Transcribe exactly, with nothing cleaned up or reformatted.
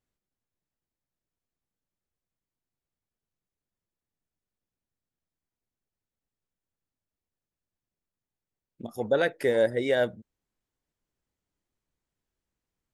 ما خد بالك، آه، هي